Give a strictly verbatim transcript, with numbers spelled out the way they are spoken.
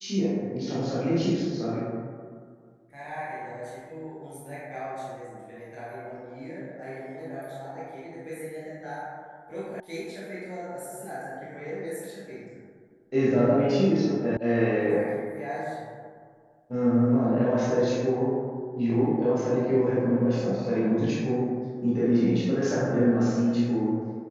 Tia, isso eu não sabia disso, sabe? Caraca, ele dava tipo uns blackout mesmo. Tipo, ele entrava em agonia, aí ele não lembrava de nada daquilo, e depois ele ia tentar procurar quem tinha feito o assassinato, sendo que foi ele mesmo que tinha feito. Exatamente isso. É, Caraca, que viagem. aham, mano, é uma série, tipo, Yu é uma série que eu recomendo bastante. Série muito, tipo, inteligente. Toda essa trama, assim, tipo.